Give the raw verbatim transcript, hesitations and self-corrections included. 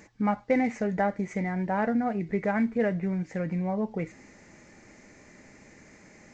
Ma appena i soldati se ne andarono, i briganti raggiunsero di nuovo questi